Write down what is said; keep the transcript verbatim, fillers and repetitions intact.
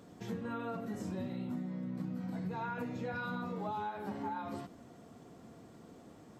Not the same. I got a job, a wife, a house.